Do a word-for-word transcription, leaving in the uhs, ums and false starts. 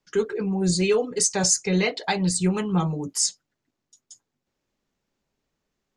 Stück im Museum ist das Skelett eines jungen Mammuts.